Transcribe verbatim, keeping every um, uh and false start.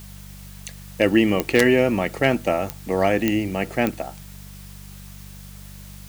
Eremocarya micrantha, variety Micrantha.